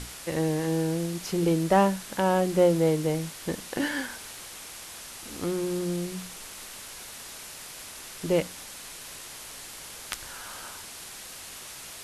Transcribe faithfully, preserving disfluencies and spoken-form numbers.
음, 질린다? 아, 네네네. 음, 네.